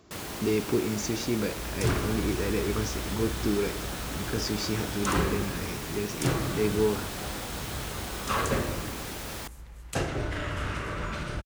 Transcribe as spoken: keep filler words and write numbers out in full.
they put in sushi, but I only eat like that because it go to right, because sushi hard to do, then I just eat there go ah.